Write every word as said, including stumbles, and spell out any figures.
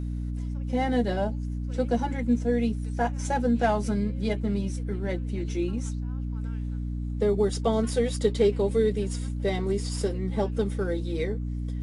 Canada took one hundred thirty-seven thousand Vietnamese refugees. There were sponsors to take over these families and help them for a year.